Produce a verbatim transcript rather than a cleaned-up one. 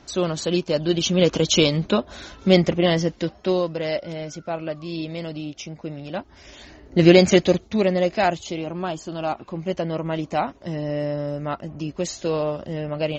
sono salite a dodicimilatrecento, mentre prima del sette ottobre eh, si parla di meno di cinquemila. Le violenze e le torture nelle carceri ormai sono la completa normalità, eh, ma di questo eh, magari